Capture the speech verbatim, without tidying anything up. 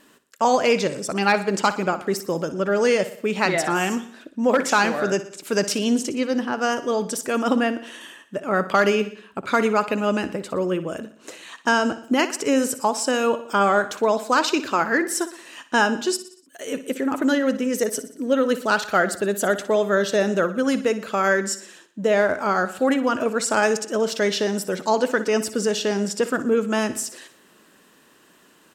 all ages. I mean, I've been talking about preschool, but literally if we had yes, time, more for time sure. for the for the teens to even have a little disco moment or a party, a party rockin' moment, they totally would. Um, next is also our Twirl Flashy cards. Um, just if, if you're not familiar with these, it's literally flashcards, but it's our Twirl version. They're really big cards. There are forty-one oversized illustrations. There's all different dance positions, different movements.